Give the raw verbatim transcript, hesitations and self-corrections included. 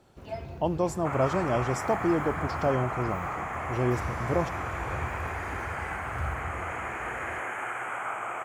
On doznał wrażenia, że stopy jego puszczają korzonki, że jest w rośnie.